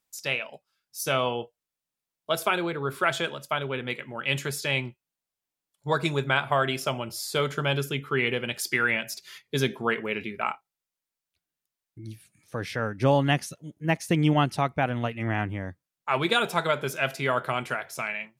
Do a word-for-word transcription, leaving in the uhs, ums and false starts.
stale. So let's find a way to refresh it. Let's find a way to make it more interesting. Working with Matt Hardy, someone so tremendously creative and experienced, is a great way to do that. For sure. Joel, next next thing you want to talk about in lightning round here. Uh, we got to talk about this F T R contract signing.